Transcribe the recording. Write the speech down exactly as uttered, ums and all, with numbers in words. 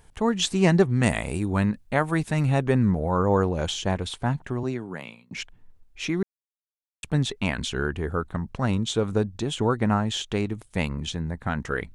Towards the end of May, when everything had been more or less satisfactorily arranged, she received her husband's answer to her complaints of the disorganized state of things in the country.